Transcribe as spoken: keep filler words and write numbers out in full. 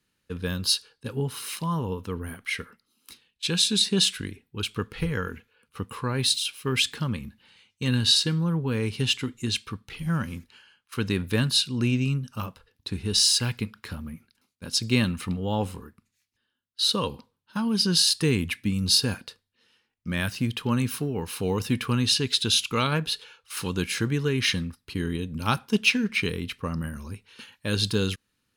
events that will follow the rapture. Just as history was prepared for Christ's first coming, in a similar way, history is preparing for the events leading up to his second coming. That's again from Walvoord. So, how is this stage being set? Matthew twenty-four, four through twenty-six describes for the tribulation period, not the church age primarily, as does